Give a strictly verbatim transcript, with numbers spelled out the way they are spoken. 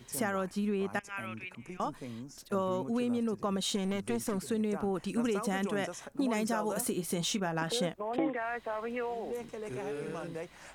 ဆရာတော်ကြီးတွေတာတော်တွေနော်ဟိုဦးဝင်းမြင့်တို့ကော်မရှင်နဲ့တွဲဆုံဆွေးနွေးဖို့ဒီဥပဒေချမ်းအတွက်ညှိနှိုင်းကြဖို့အစီအစဉ်ရှိပါလားရှင်